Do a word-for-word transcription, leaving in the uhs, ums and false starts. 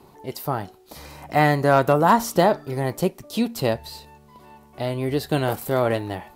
It's fine. And uh, the last step, you're gonna take the Q-tips and you're just gonna throw it in there.